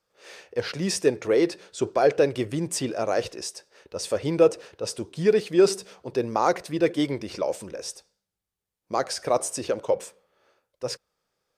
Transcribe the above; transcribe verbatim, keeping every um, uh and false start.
Erschließ den Trade, sobald dein Gewinnziel erreicht ist. Das verhindert, dass du gierig wirst und den Markt wieder gegen dich laufen lässt. Max kratzt sich am Kopf. Das